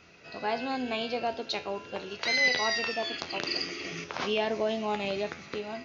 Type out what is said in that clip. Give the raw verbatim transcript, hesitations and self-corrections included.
तो गाइस मैं नई जगह तो चेकआउट कर ली, चलो एक और जगह जाकर चेकआउट कर लेते हैं। We are going on area fifty one.